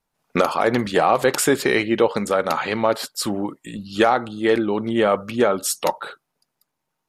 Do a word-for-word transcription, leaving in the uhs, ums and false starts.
Nach einem Jahr wechselte er jedoch in seine Heimat zu Jagiellonia Białystok.